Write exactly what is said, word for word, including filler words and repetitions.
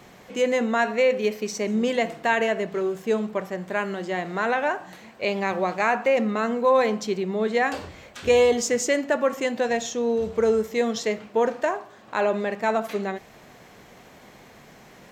Tiene más de dieciséis mil hectáreas de producción, por centrarnos ya en Málaga, en aguacate, en mango, en chirimoya, que el sesenta por ciento de su producción se exporta a los mercados fundamentales.